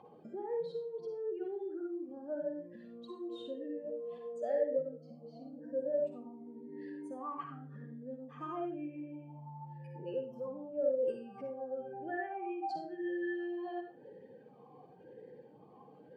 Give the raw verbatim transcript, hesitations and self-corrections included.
在时间永恒的真实，在忘记星河中，在浩瀚人海里，你总有一个位置。